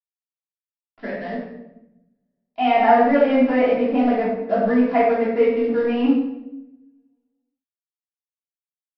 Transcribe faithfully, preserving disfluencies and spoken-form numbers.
Christmas. And I was really into it. It became like a, a brief hyperfixation for me.